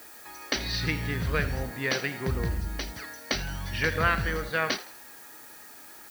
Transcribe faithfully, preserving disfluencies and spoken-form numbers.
C'était vraiment bien rigolo. Je grimpais aux arbres.